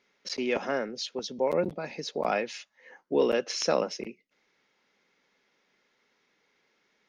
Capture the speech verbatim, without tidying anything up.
Selassie Johannes was born by his wife Willett Selassie.